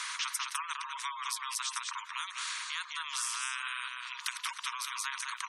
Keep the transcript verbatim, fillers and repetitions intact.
że centrale próbowały rozwiązać ten problem. Jednym z tych dróg do rozwiązania tego problemu